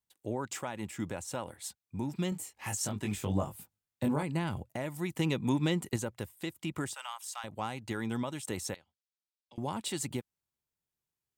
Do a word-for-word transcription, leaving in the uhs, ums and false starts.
or tried and true bestsellers, Movement has something she'll love. And right now, everything at Movement is up to fifty percent off site-wide during their Mother's Day sale. A watch is a gift.